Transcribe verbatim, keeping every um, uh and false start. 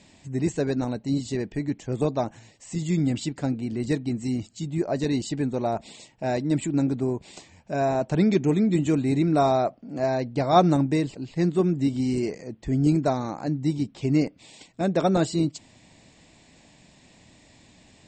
Dirisabe nangla tenji chebe pyoge chozo dang siju nyamship kangi lejer genzi jidu ajari shibenzola nyamshuk nangado taringi rolling dunjo lirimla gyaga nangbe lenzom digi tuning dang an digi kene an daga nashin